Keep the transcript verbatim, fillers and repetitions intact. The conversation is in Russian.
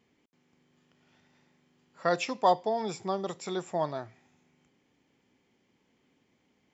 хочу пополнить номер телефона